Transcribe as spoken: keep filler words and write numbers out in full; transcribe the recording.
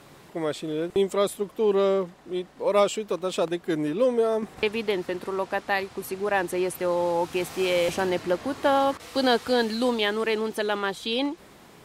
Cu mașinile, infrastructură, orașul tot așa de când e lumea. Evident, pentru locatari cu siguranță este o chestie așa neplăcută. Până când lumea nu renunță la mașini,